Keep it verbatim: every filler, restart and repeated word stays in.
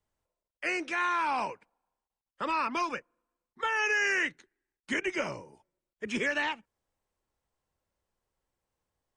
Ink out! Come on, move it! Medic! Good to go. Did you hear that?